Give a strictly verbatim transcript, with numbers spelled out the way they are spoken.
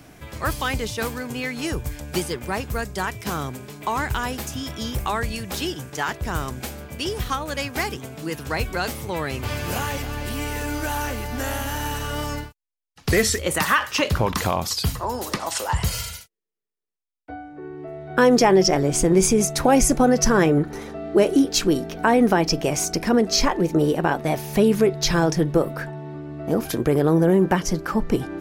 Or find a showroom near you. Visit right rug dot com, R I T E R U G dot com. Be holiday ready with Right Rug Flooring. Right here, right now. This is a Hat Trick podcast. Oh, lovely. I'm Janet Ellis, and this is Twice Upon a Time, where each week I invite a guest to come and chat with me about their favourite childhood book. They often bring along their own battered copy.